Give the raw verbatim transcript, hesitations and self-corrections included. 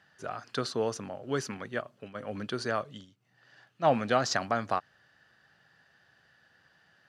啊，就说什么为什么要我们我们就是要一，那我们就要想办法